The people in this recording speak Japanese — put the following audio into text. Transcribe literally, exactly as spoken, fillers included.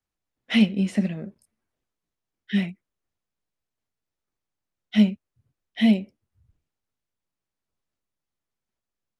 はい、インスタグラム。はい。はい。はい。